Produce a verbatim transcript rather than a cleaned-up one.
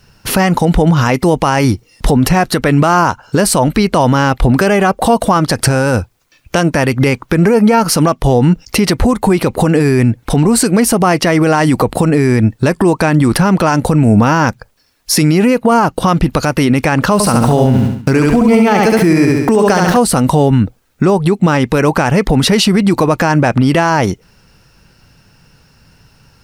แฟนของผมหายตัวไปผมแทบจะเป็นบ้าและสองปีต่อมาผมก็ได้รับข้อความจากเธอตั้งแต่เด็กๆเป็นเรื่องยากสำหรับผมที่จะพูดคุยกับคนอื่นผมรู้สึกไม่สบายใจเวลาอยู่กับคนอื่นและกลัวการอยู่ท่ามกลางคนหมู่มากสิ่งนี้เรียกว่าความผิดปกติในการเข้าสังคมหรือพูดง่ายๆก็คือกลัวการเข้าสังคมโลกยุคใหม่เปิดโอกาสให้ผมใช้ชีวิตอยู่กับอาการแบบนี้ได้